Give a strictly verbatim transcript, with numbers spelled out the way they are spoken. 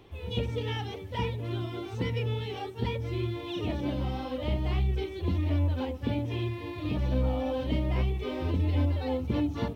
Niech się nawet tańczą, przewikują z leci. Jeszcze wolę tańczyć niż piastować dzieci. Jeszcze wolę tańczyć niż piastować dzieci.